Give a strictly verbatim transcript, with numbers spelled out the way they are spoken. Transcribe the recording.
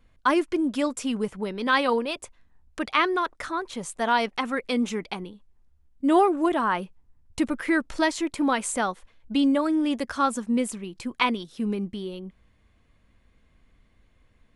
I have been guilty with women, I own it, but am not conscious that I have ever injured any. Nor would I, to procure pleasure to myself, be knowingly the cause of misery to any human being.